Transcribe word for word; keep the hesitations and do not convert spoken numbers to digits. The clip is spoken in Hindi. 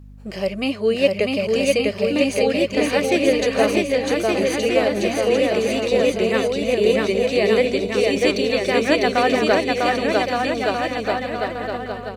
घर में हुई एक डकैती से मैं पूरी तरह से हिल चुका हूँ, इसलिए अब मैं कोई देरी किए बिना एक दिन के अंदर सीसीटीवी कैमरा लगा लूंगा लगा लूंगा लगा लूंगा।